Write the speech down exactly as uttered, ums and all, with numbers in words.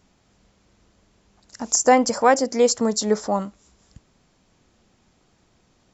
отстаньте хватит лезть в мой телефон